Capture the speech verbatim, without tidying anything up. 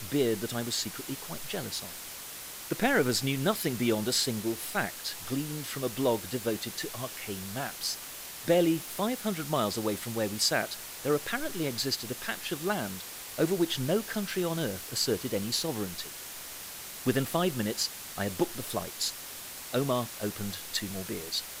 beard that I was secretly quite jealous of. The pair of us knew nothing beyond a single fact, gleaned from a blog devoted to arcane maps. Barely five hundred miles away from where we sat, there apparently existed a patch of land over which no country on earth asserted any sovereignty. Within five minutes, I had booked the flights. Omar opened two more beers.